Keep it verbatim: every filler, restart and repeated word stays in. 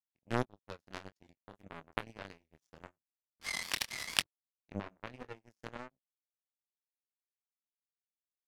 نور personality of Imam Ali alayhi salam. Imam Ali alayhi salam